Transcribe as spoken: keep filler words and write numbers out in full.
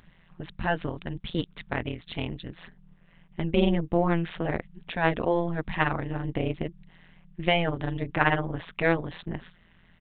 was puzzled and piqued by these changes, and being a born flirt, tried all her powers on David, veiled under guileless girlishness.